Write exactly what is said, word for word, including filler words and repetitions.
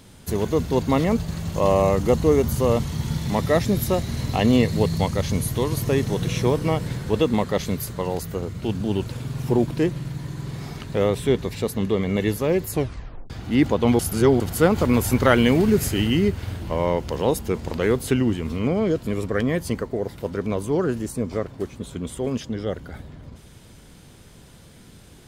Вот этот вот момент э, готовится макашница. Они, вот макашница тоже стоит, вот еще одна. Вот эта макашница, пожалуйста, тут будут фрукты. Э, все это в частном доме нарезается. И потом сделал в центр, на центральной улице, и, э, пожалуйста, продается людям. Но это не возбраняется, никакого Роспотребнадзора. Здесь нет, жарко, очень сегодня солнечно и жарко.